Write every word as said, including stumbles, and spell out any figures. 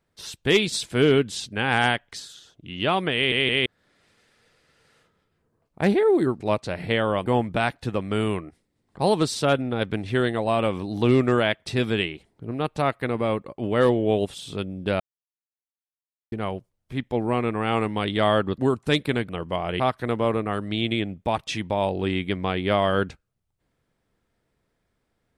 Space food snacks. Yummy. I hear we were lots of hair on going back to the moon. All of a sudden, I've been hearing a lot of lunar activity. And I'm not talking about werewolves and, uh, you know, people running around in my yard with, we're thinking in their body. Talking about an Armenian bocce ball league in my yard.